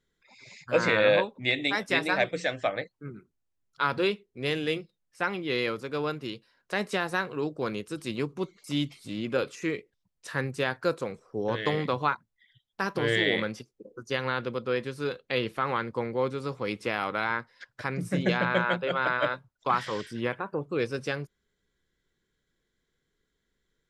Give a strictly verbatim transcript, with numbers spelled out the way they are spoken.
而啊，然后且年龄再加上年龄还不相仿嘞。嗯啊，对，年龄上也有这个问题，再加上如果你自己又不积极的去参加各种活动的对话，大多数我们对，其实也是这样啦，对不对？就是哎，放完工过后就是回家了的啦，看戏啊，对吗？刷手机啊，大多数也是这样。